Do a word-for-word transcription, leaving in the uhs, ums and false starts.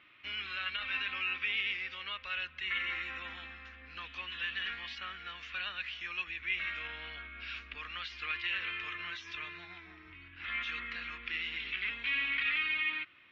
La nave del olvido no ha partido, no condenemos al naufragio lo vivido, por nuestro ayer, por nuestro amor, yo te lo pido.